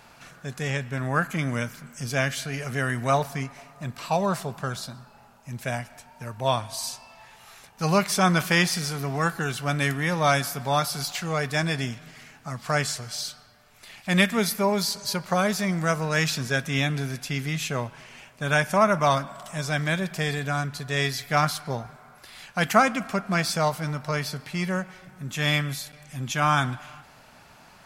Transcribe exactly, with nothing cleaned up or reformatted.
that they had been working with is actually a very wealthy and powerful person. In fact, their boss. The looks on the faces of the workers when they realized the boss's true identity are priceless. And it was those surprising revelations at the end of the T V show that I thought about as I meditated on today's gospel. I tried to put myself in the place of Peter and James and John